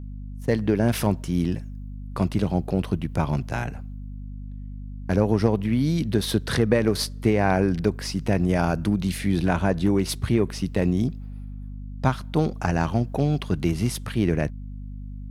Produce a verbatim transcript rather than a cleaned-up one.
celle de l'infantile quand il rencontre du parental. Alors aujourd'hui, de ce très bel ostéal d'Occitania, d'où diffuse la radio Esprit Occitanie, partons à la rencontre des esprits de la